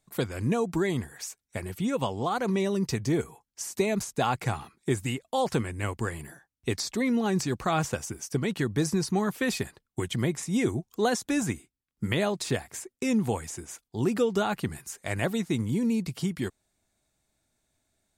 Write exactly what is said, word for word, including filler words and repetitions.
for the no-brainers. And if you have a lot of mailing to do, Stamps dot com is the ultimate no-brainer. It streamlines your processes to make your business more efficient, which makes you less busy. Mail checks, invoices, legal documents, and everything you need to keep your